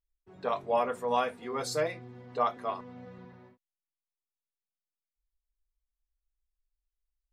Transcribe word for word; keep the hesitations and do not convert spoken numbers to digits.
dot water for life U S A dot com.